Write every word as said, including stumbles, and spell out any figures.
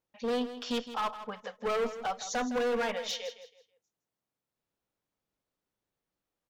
keep up with the growth of subway ridership.